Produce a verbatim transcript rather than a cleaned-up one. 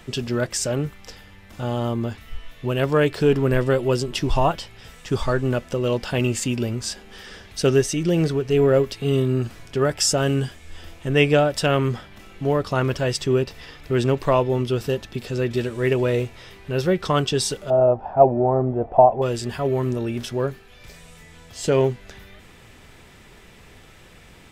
into direct sun um, whenever I could, whenever it wasn't too hot, to harden up the little tiny seedlings. So the seedlings, what they were out in direct sun, and they got um, more acclimatized to it. There was no problems with it because I did it right away, and I was very conscious of how warm the pot was and how warm the leaves were. So